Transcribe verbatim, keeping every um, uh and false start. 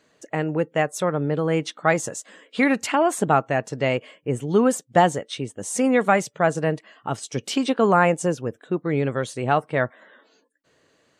and with that sort of middle-age crisis. Here to tell us about that today is Louise Bezet. She's the Senior Vice President of Strategic Alliances with Cooper University Healthcare.